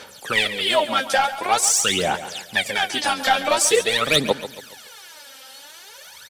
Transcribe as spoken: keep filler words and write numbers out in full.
โครงนี้ออกมาจากรัสเซียในขณะที่ทางการรัสเซียได้เร่ง